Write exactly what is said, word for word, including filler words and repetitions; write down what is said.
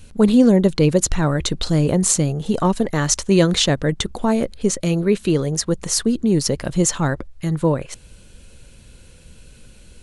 When he learned of David's power to play and sing, he often asked the young shepherd to quiet his angry feelings with the sweet music of his harp and voice.